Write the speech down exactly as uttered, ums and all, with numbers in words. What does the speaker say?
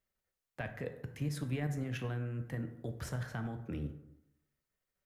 tak tie sú viac než len ten obsah samotný.